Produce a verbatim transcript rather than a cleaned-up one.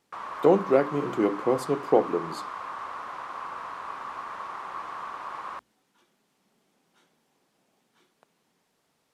Don't drag me into your personal problems.